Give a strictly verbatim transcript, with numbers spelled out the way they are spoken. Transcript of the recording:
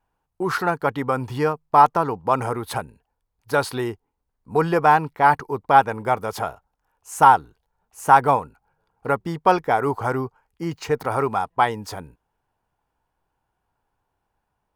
उष्णकटिबन्धीय पातलो वनहरू छन् जसले मूल्यवान काठ उत्पादन गर्दछ, साल, सागौन र पिपलका रुखहरू यी क्षेत्रहरूमा पाइन्छन्।